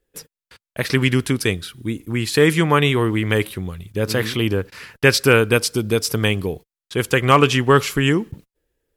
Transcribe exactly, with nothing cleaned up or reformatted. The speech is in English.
Actually, we do two things. We we save you money or we make you money. That's mm-hmm. actually the that's the that's the that's the main goal. So if technology works for you,